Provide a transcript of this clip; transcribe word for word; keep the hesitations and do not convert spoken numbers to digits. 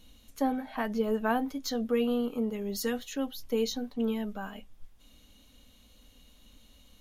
Stan had the advantage of bringing in the reserve troops stationed nearby.